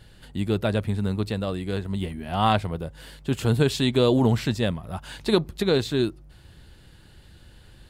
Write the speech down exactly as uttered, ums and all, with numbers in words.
一个大家平时能够见到的一个什么演员啊什么的，就纯粹是一个乌龙事件嘛，啊，这个这个是